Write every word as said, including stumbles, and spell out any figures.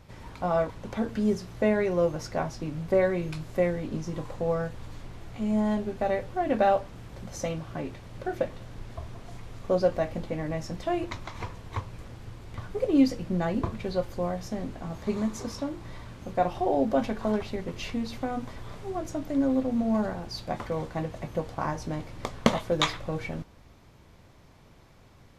Uh, the part B is very low viscosity, very, very easy to pour, and we've got it right about the same height. Perfect. Close up that container nice and tight. I'm going to use Ignite, which is a fluorescent uh, pigment system. I've got a whole bunch of colors here to choose from. I want something a little more uh, spectral, kind of ectoplasmic uh, for this potion.